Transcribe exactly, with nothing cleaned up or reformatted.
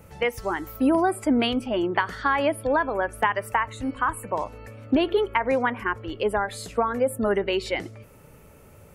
This one fuels us to maintain the highest level of satisfaction possible. Making everyone happy is our strongest motivation.